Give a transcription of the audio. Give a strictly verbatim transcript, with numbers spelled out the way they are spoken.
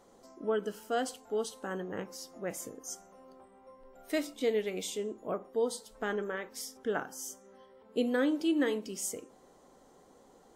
were the first post-Panamax vessels. Fifth generation or post-Panamax Plus. In nineteen ninety-six,